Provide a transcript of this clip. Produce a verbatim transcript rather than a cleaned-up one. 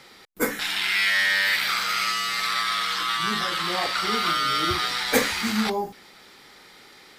You have not proven to me you won't